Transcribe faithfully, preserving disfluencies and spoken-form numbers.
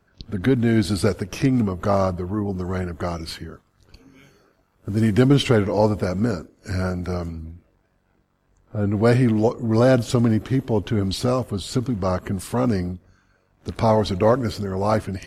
The good news is that the kingdom of God, the rule and the reign of God is here. And then he demonstrated all that that meant. And, um, and the way he lo- led so many people to himself was simply by confronting the powers of darkness in their life and